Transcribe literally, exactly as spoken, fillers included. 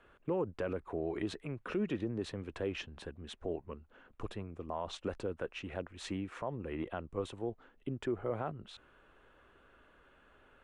"Lord Delacour is included in this invitation," said Miss Portman, putting the last letter that she had received from Lady Anne Percival into her hands.